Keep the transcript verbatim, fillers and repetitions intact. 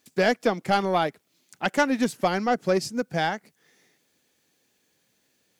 respect, I'm kind of like, I kind of just find my place in the pack.